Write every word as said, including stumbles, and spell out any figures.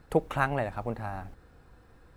ทุกครั้งเลยนะครับคุณทา